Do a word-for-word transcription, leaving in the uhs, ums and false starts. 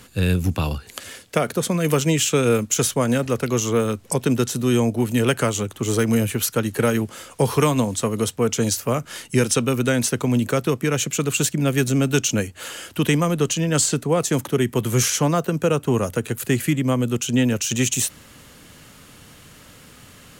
w upałach. Tak, to są najważniejsze przesłania, dlatego że o tym decydują głównie lekarze, którzy zajmują się w skali kraju ochroną całego społeczeństwa i R C B, wydając te komunikaty, opiera się przede wszystkim na wiedzy medycznej. Tutaj mamy do czynienia z sytuacją, w której podwyższona temperatura, tak jak w tej chwili mamy do czynienia trzydzieści